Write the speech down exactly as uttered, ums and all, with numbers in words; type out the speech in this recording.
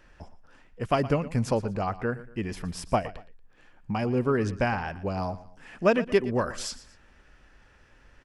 If I don't consult a doctor, it is from spite. My liver is bad, well, let it get worse.